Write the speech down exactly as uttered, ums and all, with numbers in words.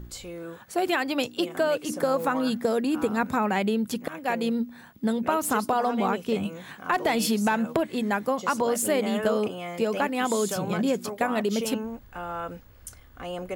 所以听姐妹，一哥一哥放一哥，你一定要泡来啉，一工甲啉两包三包拢无要紧。啊，但是万不因若讲啊无说你都着甲领无钱，你会一工甲啉要七。